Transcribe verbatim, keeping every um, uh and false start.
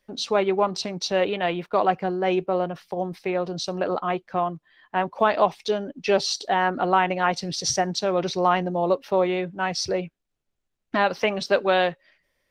where you're wanting to, you know, you've got like a label and a form field and some little icon. Um, quite often just um, aligning items to center will just line them all up for you nicely. Uh, things that were